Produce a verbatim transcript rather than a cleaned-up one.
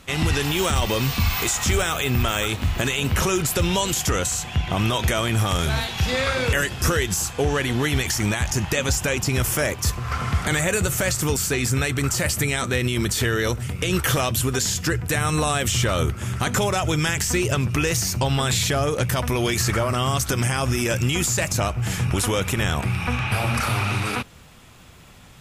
In with a new album, it's due out in May, and it includes the monstrous I'm Not Going Home. Eric Prydz already remixing that to devastating effect. And ahead of the festival season, they've been testing out their new material in clubs with a stripped-down live show. I caught up with Maxi and Bliss on my show a couple of weeks ago, and I asked them how the uh, new setup was working out.